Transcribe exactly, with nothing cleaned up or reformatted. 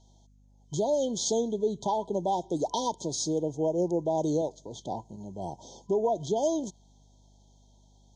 James seemed to be talking about the opposite of what everybody else was talking about. But what James